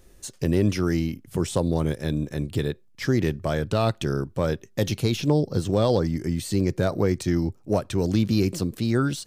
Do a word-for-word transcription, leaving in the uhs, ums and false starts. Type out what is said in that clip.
an injury for someone and, and get it treated by a doctor, but educational as well. Are you, are you seeing it that way to what, to alleviate some fears